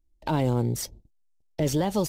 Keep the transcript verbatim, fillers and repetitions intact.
Ions. As levels